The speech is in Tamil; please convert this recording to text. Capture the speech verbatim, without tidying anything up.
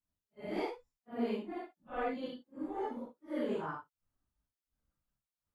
பள்ளி